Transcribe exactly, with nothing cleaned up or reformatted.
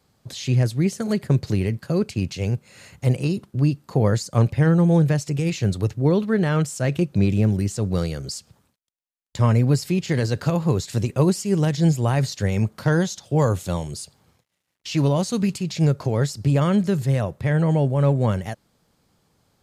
She has recently completed co-teaching an eight-week course on paranormal investigations with world-renowned psychic medium Lisa Williams. Tawny was featured as a co-host for the O C Legends livestream Cursed Horror Films. She will also be teaching a course, Beyond the Veil Paranormal one oh one, at